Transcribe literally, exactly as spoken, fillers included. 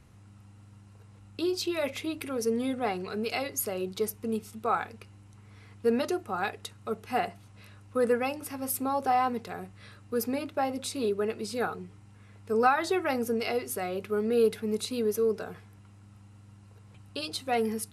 Each year a tree grows a new ring on the outside just beneath the bark. The middle part, or pith, where the rings have a small diameter, was made by the tree when it was young. The larger rings on the outside were made when the tree was older. Each ring has